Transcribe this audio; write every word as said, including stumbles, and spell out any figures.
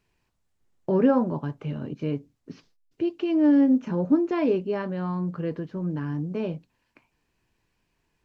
어려운 것 같아요. 이제 스피킹은 저 혼자 얘기하면 그래도 좀 나은데